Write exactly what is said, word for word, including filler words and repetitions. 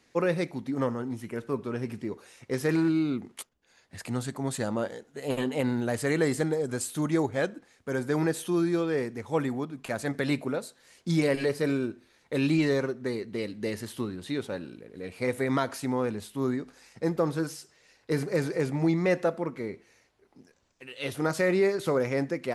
ejecutivo, no, no, ni siquiera es productor ejecutivo. Es el, es que no sé cómo se llama. En, en la serie le dicen eh, The Studio Head, pero es de un estudio de, de Hollywood que hacen películas y él es el, el líder de, de- de ese estudio, ¿sí? O sea, el, el- el jefe máximo del estudio. Entonces, es, es, es muy meta porque es una serie sobre gente que